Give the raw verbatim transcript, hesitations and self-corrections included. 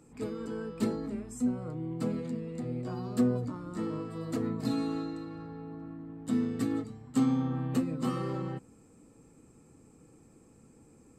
Gonna get there someday. Oh, oh, oh.